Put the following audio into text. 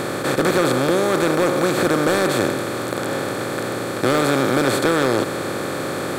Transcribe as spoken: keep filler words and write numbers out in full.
it becomes more than what we could imagine. When I was in ministerial